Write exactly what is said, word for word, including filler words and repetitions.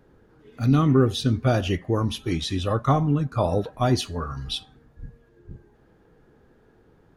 A number of sympagic worm species are commonly called iceworms.